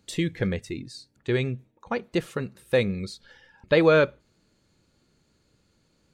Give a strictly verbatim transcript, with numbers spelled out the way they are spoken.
two committees doing quite different things. They were